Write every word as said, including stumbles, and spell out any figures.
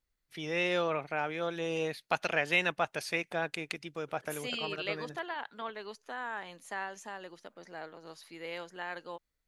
Fideos, ravioles, pasta rellena, pasta seca, ¿qué, qué tipo de pasta le gusta Sí, comer a tu le nene? gusta la, no, le gusta en salsa, le gusta pues la- los, los fideos largos.